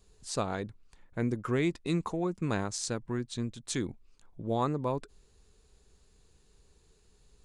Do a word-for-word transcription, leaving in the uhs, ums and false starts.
side, and the great inchoate mass separates into two, one about